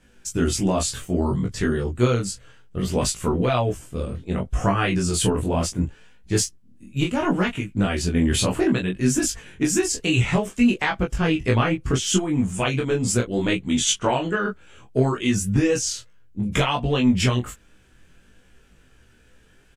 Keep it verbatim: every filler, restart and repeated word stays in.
There's lust for material goods. There's lust for wealth. Uh, you know, pride is a sort of lust. And just, you got to recognize it in yourself. Wait a minute. Is this, is this a healthy appetite? Am I pursuing vitamins that will make me stronger? Or is this gobbling junk